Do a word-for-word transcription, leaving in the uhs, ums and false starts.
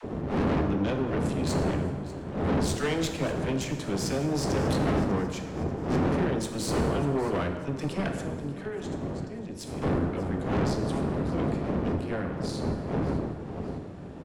The meadow refused him. The strange cat ventured to ascend the steps of the porch. His appearance was so unwarlike that the cat felt encouraged to extend its feeling of reconnaissance from the cloak and careless.